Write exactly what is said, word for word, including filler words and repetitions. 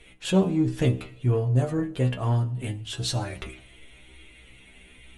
So you think you'll never get on in society.